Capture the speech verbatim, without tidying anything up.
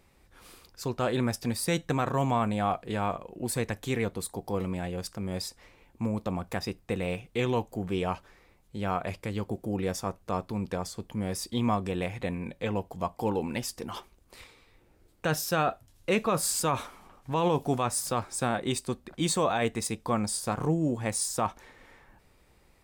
Sulta on ilmestynyt seitsemän romaania ja useita kirjoituskokoelmia, joista myös muutama käsittelee elokuvia. Ja ehkä joku kuulija saattaa tuntea sut myös Image-lehden elokuvakolumnistina. Tässä ekassa valokuvassa sä istut isoäitisi kanssa ruuhessa.